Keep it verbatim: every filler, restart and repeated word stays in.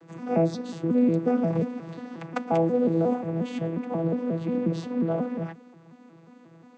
أعوذ بالله من الشيطان الرجيم بسم الله الرحمن الرحيم